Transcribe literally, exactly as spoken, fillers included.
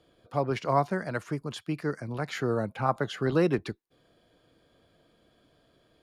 Published author and a frequent speaker and lecturer on topics related to